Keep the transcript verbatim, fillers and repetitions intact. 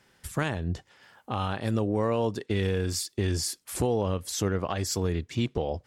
friend, uh, and the world is is full of sort of isolated people.